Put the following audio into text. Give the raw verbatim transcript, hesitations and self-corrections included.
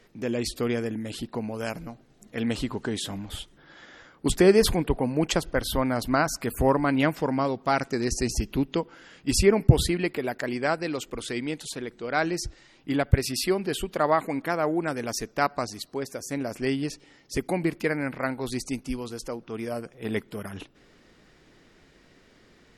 de la historia del México moderno, el México que hoy somos. Ustedes, junto con muchas personas más que forman y han formado parte de este instituto, hicieron posible que la calidad de los procedimientos electorales y la precisión de su trabajo en cada una de las etapas dispuestas en las leyes se convirtieran en rangos distintivos de esta autoridad electoral.